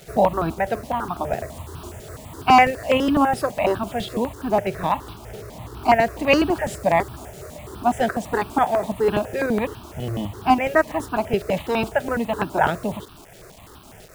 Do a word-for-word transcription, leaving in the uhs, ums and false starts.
voor nooit met hem samengewerkt. En één was op eigen verzoek dat ik had. En het tweede gesprek was een gesprek van ongeveer een uur. Mm-hmm. En in dat gesprek heeft hij vijftig minuten geklaagd over